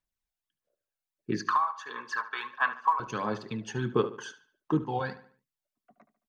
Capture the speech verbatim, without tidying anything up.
His cartoons have been anthologized in two books, Good Boy!